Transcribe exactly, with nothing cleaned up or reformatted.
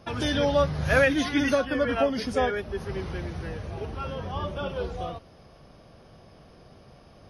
ile olan evet, ilişkiniz hakkında bir konuşursak. Evet,